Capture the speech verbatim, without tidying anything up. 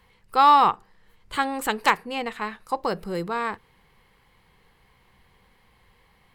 ก็ทางสังกัดเนี่ยนะคะเขาเปิดเผยว่า